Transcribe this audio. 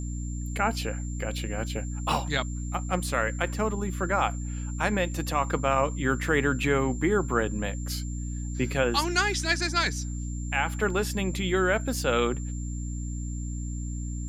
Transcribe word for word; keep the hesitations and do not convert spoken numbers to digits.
Gotcha. Gotcha. Gotcha. Oh, yep. I- I'm sorry. I totally forgot. I meant to talk about your Trader Joe beer bread mix because. Oh, nice, nice, nice, nice. After listening to your episode,